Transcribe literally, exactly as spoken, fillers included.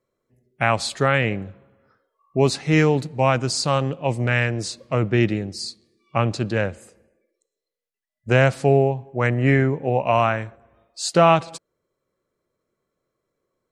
our straying, was healed by the Son of Man's obedience unto death. Therefore, when you or I start